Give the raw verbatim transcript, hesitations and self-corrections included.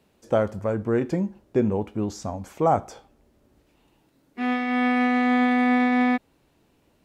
start vibrating, the note will sound flat.